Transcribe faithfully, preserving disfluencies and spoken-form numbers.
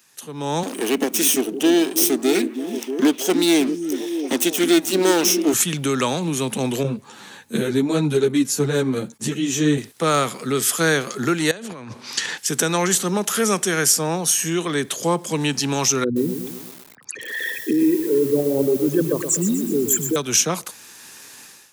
Répartis sur deux C D. Le premier, intitulé Dimanche au fil de l'an, nous entendrons euh, les moines de l'abbaye de Solesmes dirigés par le frère Lelièvre. C'est un enregistrement très intéressant sur les trois premiers dimanches de l'année. Et euh, dans la deuxième partie, euh, sous l'air de Chartres,